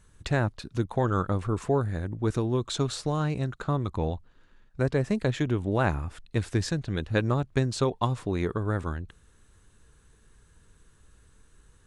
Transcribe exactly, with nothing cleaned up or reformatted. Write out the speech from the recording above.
tapped the corner of her forehead with a look so sly and comical that I think I should have laughed if the sentiment had not been so awfully irreverent.